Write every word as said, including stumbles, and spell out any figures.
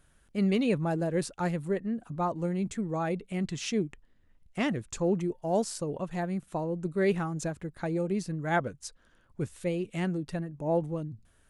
In many of my letters, I have written about learning to ride and to shoot, and have told you also of having followed the greyhounds after coyotes and rabbits with Fay and Lieutenant Baldwin.